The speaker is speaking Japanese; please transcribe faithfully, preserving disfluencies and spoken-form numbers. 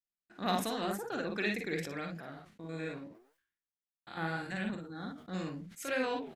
まあ、そう、わざと遅れてくる人おらんかな。うん、でも。ああ、なるほどな。うん。それを